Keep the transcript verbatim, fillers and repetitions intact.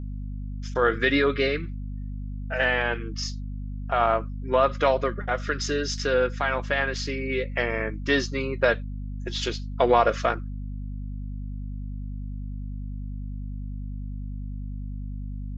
for a video game, and uh, loved all the references to Final Fantasy and Disney. That it's just a lot of fun.